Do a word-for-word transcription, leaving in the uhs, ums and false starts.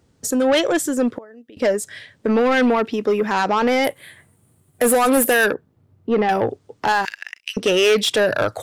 And the wait list is important because the more and more people you have on it, as long as they're, you know, uh, engaged or, or